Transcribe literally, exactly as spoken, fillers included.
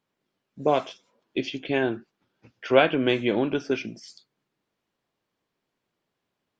But, if you can, try to make your own decisions.